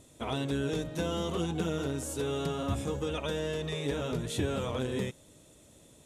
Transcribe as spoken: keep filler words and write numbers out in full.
عن الدار نساح بالعين يا شاعي.